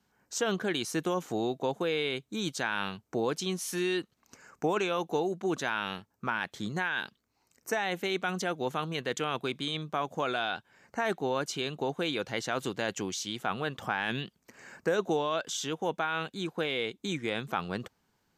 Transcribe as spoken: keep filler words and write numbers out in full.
圣克里斯多福国会议长伯金斯、帛琉国务部长马提娜。在非邦交国方面的重要贵宾包括了泰国前国会友台小组的主席访问团、德国识货邦议会议员访问团、